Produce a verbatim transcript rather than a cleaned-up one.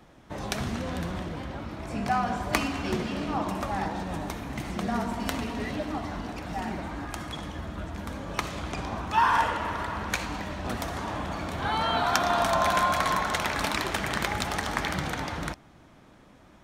请到 C 零一号比赛，请到 C 零一号场比赛。